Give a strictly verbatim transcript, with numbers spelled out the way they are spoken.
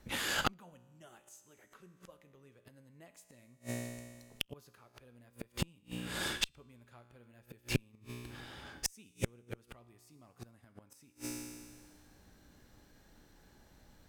I'm going nuts. Like, I couldn't fucking believe it. And then the next thing was the cockpit of an F fifteen. She put me in the cockpit of an F fifteen C. It, would, it was probably a C model because I only had one seat.